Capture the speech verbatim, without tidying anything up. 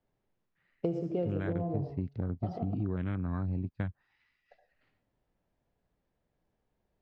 Eso que hace Claro que como... sí, claro que sí. Y bueno, no, Angélica.